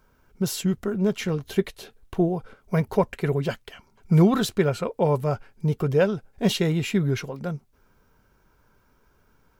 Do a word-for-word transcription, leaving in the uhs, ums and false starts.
med Supernatural tryckt på och en kort grå jacka. Noor spelas av Nick Odell, en tjej i tjugoårsåldern.